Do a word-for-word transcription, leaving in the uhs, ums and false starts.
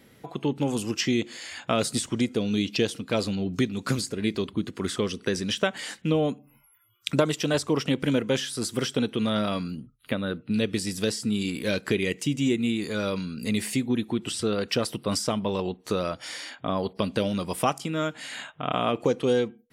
Колкото отново звучи а, снисходително и честно казано обидно към страните, от които произхождат тези неща, но да, мисля, че най-скорошният пример беше с връщането на, на небезизвестни а, кариатиди, едни, а, едни фигури, които са част от ансамбъла от, а, от Пантеона в Атина, а, което е